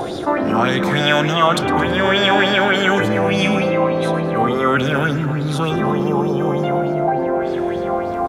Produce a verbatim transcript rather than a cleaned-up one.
I cannot burdens alone.